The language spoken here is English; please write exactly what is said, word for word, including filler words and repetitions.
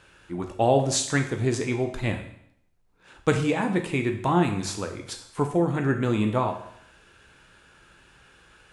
with all the strength of his able pen. But he advocated buying the slaves for four hundred million dollars.